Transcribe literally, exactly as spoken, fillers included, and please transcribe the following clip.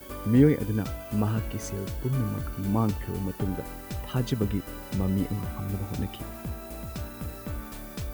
ꯃꯤꯑꯣꯏ ꯑꯗꯨꯅ ꯃꯍꯥꯛꯀꯤ ꯁꯦꯜ ꯄꯨꯝꯅꯃꯛ ꯃꯥꯡꯈ꯭ꯔꯕ ꯃꯇꯨꯡꯗ ꯊꯥꯖꯕꯒꯤ ꯃꯃꯤ ꯑꯃ ꯐꯪꯅꯕ ꯍꯣꯠꯅꯈꯤ꯫